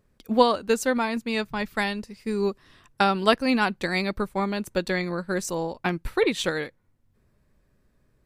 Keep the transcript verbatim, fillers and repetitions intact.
Well, this reminds me of my friend who, um, luckily not during a performance, but during a rehearsal, I'm pretty sure